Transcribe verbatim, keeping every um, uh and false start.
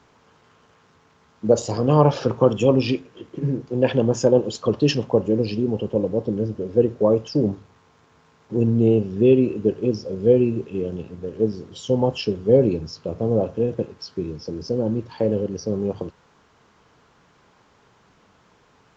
بس هنعرف في الكارديولوجي ان احنا مثلا auscultation of cardiology دي متطلبات ان لازم تبقى very quiet room، وان very there is a very يعني there is so much variance بتعتمد على clinical experience. اللي سمع مية حالة غير اللي سمع مية وخمسين.